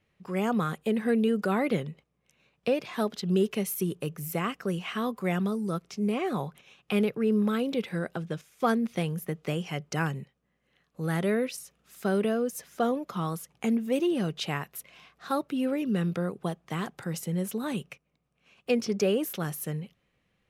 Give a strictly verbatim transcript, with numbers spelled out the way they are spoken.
Grandma in her new garden. It helped Mika see exactly how Grandma looked now, and it reminded her of the fun things that they had done. Letters, photos, phone calls, and video chats help you remember what that person is like. In today's lesson,